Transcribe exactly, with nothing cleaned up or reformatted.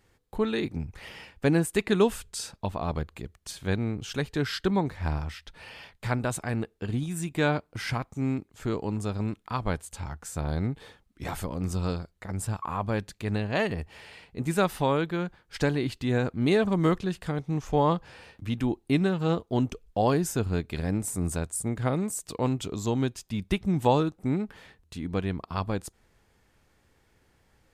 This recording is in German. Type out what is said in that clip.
Kollegen. Wenn es dicke Luft auf Arbeit gibt, wenn schlechte Stimmung herrscht, kann das ein riesiger Schatten für unseren Arbeitstag sein, ja, für unsere ganze Arbeit generell. In dieser Folge stelle ich dir mehrere Möglichkeiten vor, wie du innere und äußere Grenzen setzen kannst und somit die dicken Wolken, die über dem Arbeitsplatz